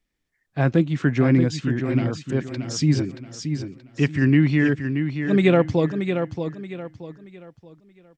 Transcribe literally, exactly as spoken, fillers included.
And thank you for joining us here in our fifth season. Season. If you're new here, if you're new here, let me get our plug. Let me get our plug. Let me get our plug. Let me get our plug. Let me get our plug.